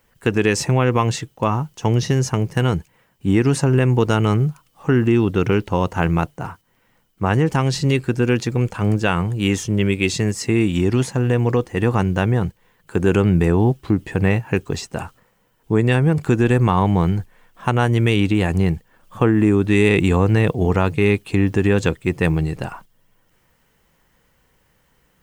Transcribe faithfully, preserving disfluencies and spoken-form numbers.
그들의 생활 방식과 정신 상태는 예루살렘보다는 헐리우드를 더 닮았다. 만일 당신이 그들을 지금 당장 예수님이 계신 새 예루살렘으로 데려간다면 그들은 매우 불편해 할 것이다. 왜냐하면 그들의 마음은 하나님의 일이 아닌 헐리우드의 연애 오락에 길들여졌기 때문이다.